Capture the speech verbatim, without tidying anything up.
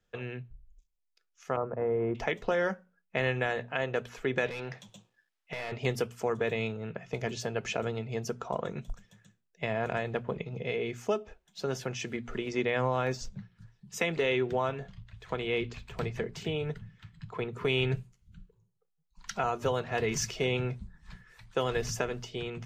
from a tight player, and then I end up three betting, and he ends up four betting, and I think I just end up shoving, and he ends up calling, and I end up winning a flip. So this one should be pretty easy to analyze. Same day, one, twenty-eight, twenty thirteen, queen, queen. Uh, villain had ace king. Villain is seventeen,